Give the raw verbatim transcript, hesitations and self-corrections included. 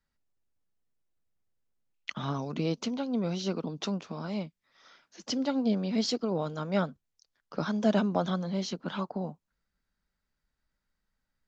아, 우리 팀장님이 회식을 엄청 좋아해. 그래서 팀장님이 회식을 원하면 그 한 달에 한 번 하는 회식을 하고,